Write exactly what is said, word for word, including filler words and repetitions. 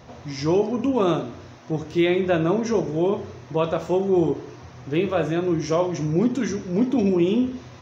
jogo do ano, porque ainda não jogou. Botafogo vem fazendo jogos muito, muito ruins